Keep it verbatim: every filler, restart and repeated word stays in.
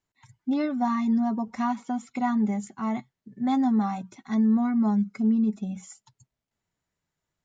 Nearby Nuevo Casas Grandes are Mennonite and Mormon communities.